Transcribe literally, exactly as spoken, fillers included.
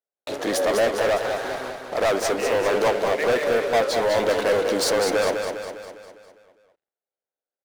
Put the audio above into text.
trista metara, radi se ovaj dopuna projektne, pa ćemo onda krenuti s ovim delom.